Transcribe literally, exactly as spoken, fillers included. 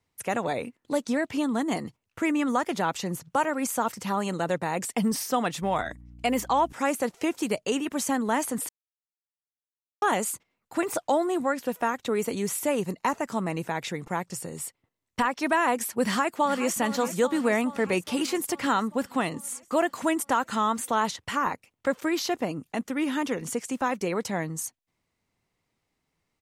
getaway, like European linen, premium luggage options, buttery soft Italian leather bags, and so much more. And is all priced at fifty to eighty percent less than... Plus, Quince only works with factories that use safe and ethical manufacturing practices. Pack your bags with high-quality essentials you'll be wearing for vacations to come with Quince. Go to quince.com slash pack for free shipping and three sixty-five day returns.